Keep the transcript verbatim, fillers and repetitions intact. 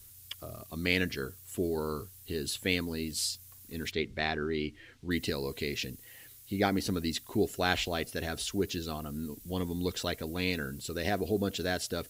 uh, a manager for his family's Interstate Battery retail location. He got me some of these cool flashlights that have switches on them. One of them looks like a lantern. So they have a whole bunch of that stuff.